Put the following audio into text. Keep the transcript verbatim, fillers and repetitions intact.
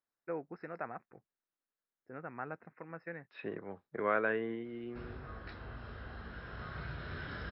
Pero Goku se nota más, po. Se notan más las transformaciones. Sí, po. Igual ahí.